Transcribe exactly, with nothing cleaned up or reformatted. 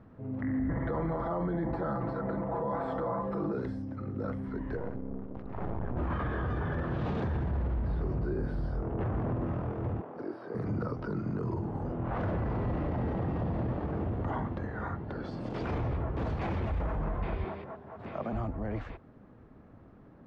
Don't know how many times I've been crossed off the list and left for dead. So this, this ain't nothing new. Bounty hunters. I've been hunting ready for